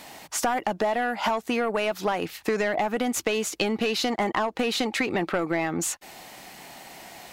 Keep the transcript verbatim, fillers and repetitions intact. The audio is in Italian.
Start a better, healthier way of life through their evidence-based inpatient and outpatient treatment programs.